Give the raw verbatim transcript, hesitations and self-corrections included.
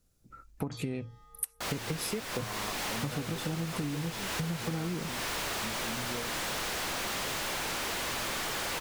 Porque es, es cierto, nosotros solamente vivimos una sola vida.